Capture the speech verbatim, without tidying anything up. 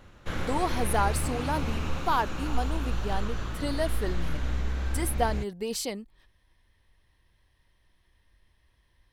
ਦੋ ਹਜ਼ਾਰ ਸੋਲਾਂ ਦੀ ਭਾਰਤੀ ਮਨੋਵਿਗਿਆਨਕ ਥ੍ਰਿਲਰ ਫ਼ਿਲਮ ਹੈ, ਜਿਸ ਦਾ ਨਿਰਦੇਸ਼ਨ